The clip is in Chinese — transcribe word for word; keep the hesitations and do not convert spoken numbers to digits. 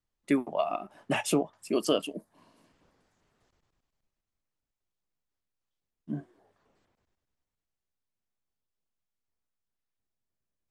对我来说就这种。嗯。